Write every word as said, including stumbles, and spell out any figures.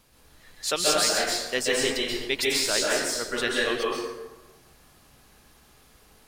Some sites designate mixed sites represent both.